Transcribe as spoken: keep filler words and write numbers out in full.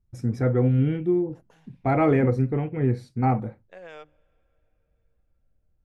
Assim, sabe? É um mundo paralelo, assim, que eu não conheço. Nada. É,